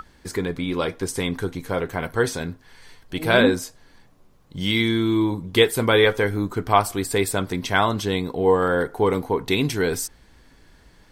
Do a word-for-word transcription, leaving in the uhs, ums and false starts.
is going to be like the same cookie cutter kind of person, because mm-hmm. you get somebody up there who could possibly say something challenging or quote unquote dangerous.